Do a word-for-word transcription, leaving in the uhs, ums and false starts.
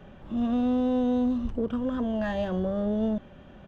อืมกูต้องทำไงอ่ะมึง